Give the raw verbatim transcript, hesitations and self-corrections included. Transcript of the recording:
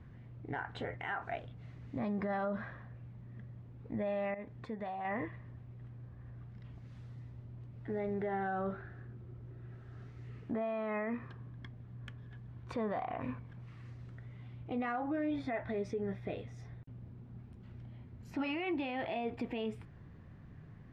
not turn out right. Then go there to there, and then go there to there. And now we're going to start placing the face. So what you're going to do is to face